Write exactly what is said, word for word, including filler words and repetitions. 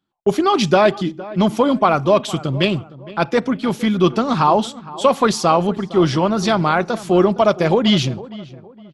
O final de Dark não foi um paradoxo também? Até porque o filho do Tannhaus só foi salvo porque o Jonas e a Martha foram para a Terra Origem.